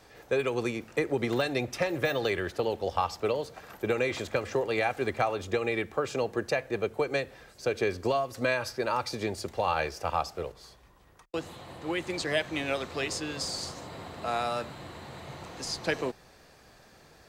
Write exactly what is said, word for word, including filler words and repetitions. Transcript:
that it will, be, it will be lending ten ventilators to local hospitals. The donations come shortly after the college donated personal protective equipment such as gloves, masks, and oxygen supplies to hospitals. With the way things are happening in other places, uh, this type of